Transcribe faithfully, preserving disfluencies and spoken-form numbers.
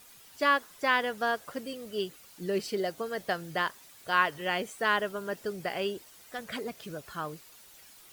ꯆꯥꯛ ꯆꯥꯔꯕ ꯈꯨꯗꯤꯡꯒꯤ ꯂꯣꯏꯁꯤꯜꯂꯛꯄ ꯃꯇꯝꯗ ꯀꯔꯗ ꯔꯥꯏꯁ ꯆꯥꯔꯕ ꯃꯇꯨꯡꯗ ꯑꯩ ꯀꯟꯈꯠꯂꯛꯈꯤꯕ ꯐꯥꯎꯏ꯫